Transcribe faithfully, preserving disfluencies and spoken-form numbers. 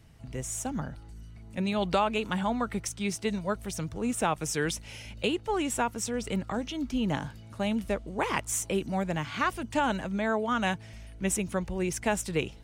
this summer. And the old dog ate my homework excuse didn't work for some police officers. Eight police officers in Argentina claimed that rats ate more than a half a ton of marijuana missing from police custody.